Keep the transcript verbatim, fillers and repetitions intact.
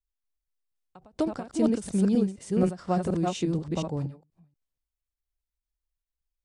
А потом картинка сменилась на захватывающую дух погоню.